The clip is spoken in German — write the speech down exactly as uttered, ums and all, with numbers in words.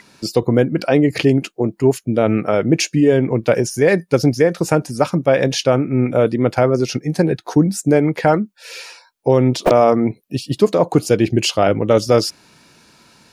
das Dokument mit eingeklinkt und durften dann äh, mitspielen. Und da ist sehr, da sind sehr interessante Sachen bei entstanden, äh, die man teilweise schon Internetkunst nennen kann. Und ähm, ich, ich durfte auch kurzzeitig mitschreiben. Und das, das